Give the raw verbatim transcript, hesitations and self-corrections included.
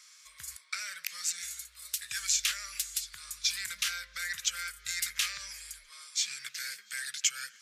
She in the back, back of the trap, eating it raw. She in the back, back of the trap.